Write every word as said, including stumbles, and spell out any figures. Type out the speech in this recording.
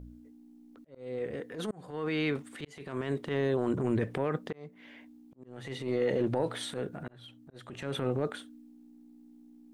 Eh, es un hobby físicamente, un, un deporte. No sé si el box, ¿has has escuchado sobre el box?